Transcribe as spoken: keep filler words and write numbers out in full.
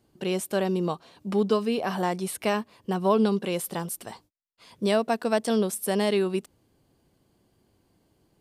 priestore mimo budovy a hľadiska na voľnom priestranstve. Neopakovateľnú scenériu vytvorili